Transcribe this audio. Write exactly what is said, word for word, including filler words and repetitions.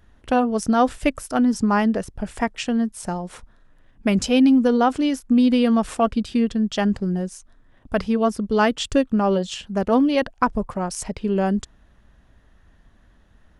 was now fixed on his mind as perfection itself, maintaining the loveliest medium of fortitude and gentleness, but he was obliged to acknowledge that only at Uppercross had he learned